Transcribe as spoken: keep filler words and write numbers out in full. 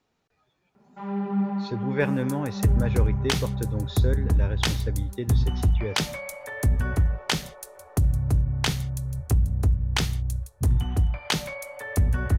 Ce gouvernement et cette majorité portent donc seuls la responsabilité de cette situation.